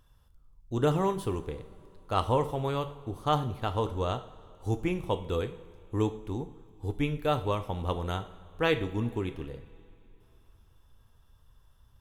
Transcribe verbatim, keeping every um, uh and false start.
উদাহৰণস্বৰূপে, কাহৰ সময়ত উশাহ-নিশাহত হোৱা হুপিং শব্দই ৰোগটো হুপিং কাহ হোৱাৰ সম্ভাৱনা প্ৰায় দুগুণ কৰি তোলে।